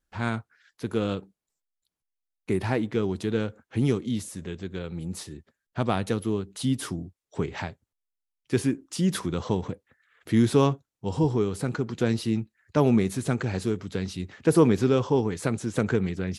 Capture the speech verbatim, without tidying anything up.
他这个给他一个我觉得很有意思的这个名词，他把它叫做基础悔害，就是基础的后悔。比如说我后悔我上课不专心，但我每次上课还是会不专心，但是我每次都后悔上次上课没专心，